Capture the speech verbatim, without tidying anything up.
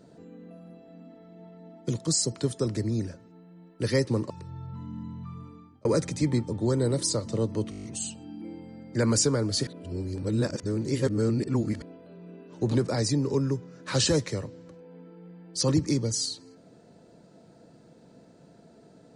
القصة بتفضل جميلة لغاية ما نقطع. أوقات كتير بيبقى جوانا نفس اعتراض بطرس لما سمع المسيح وملأ إيه ما ينقلوا بيه، وبنبقى عايزين نقول له حشاك يا رب، صليب إيه بس؟